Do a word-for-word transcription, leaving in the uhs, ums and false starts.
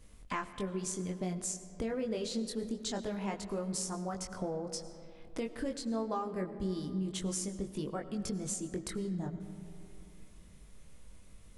After recent events, their relations with each other had grown somewhat cold. There could no longer be mutual sympathy or intimacy between them.